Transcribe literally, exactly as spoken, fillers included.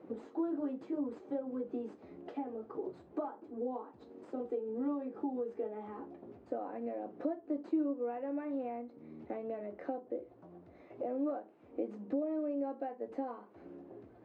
The squiggly tube is filled with these chemicals, but watch, something really cool is going to happen. So I'm going to put the tube right on my hand, and I'm going to cup it. And look, it's boiling up at the top.